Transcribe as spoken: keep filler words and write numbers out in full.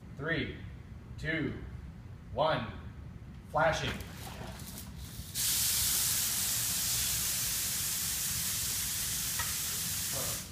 three, two, one, flashing.